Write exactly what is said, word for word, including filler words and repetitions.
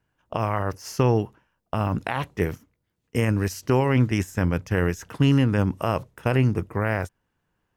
are so um, active in restoring these cemeteries, cleaning them up, cutting the grass,